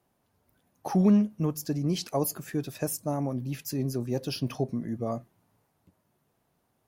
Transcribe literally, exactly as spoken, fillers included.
Kuhn nutzte die nicht ausgeführte Festnahme und lief zu den sowjetischen Truppen über.